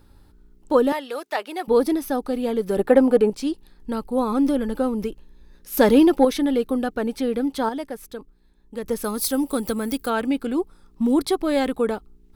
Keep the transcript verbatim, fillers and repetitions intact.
పొలాల్లో తగిన భోజన సౌకర్యాలు దొరకడం గురించి నాకు ఆందోళనగా ఉంది. సరైన పోషణ లేకుండా పనిచేయడం చాలా కష్టం. గత సంవత్సరం కొంతమంది కార్మికులు మూర్ఛపోయారు కూడా.